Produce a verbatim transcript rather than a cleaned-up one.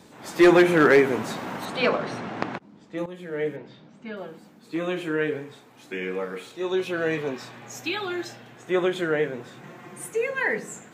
Steelers or Ravens? Steelers. Steelers or Ravens? Steelers. Steelers or Ravens? Steelers. Steelers or Ravens? Steelers. Steelers or Ravens? Steelers.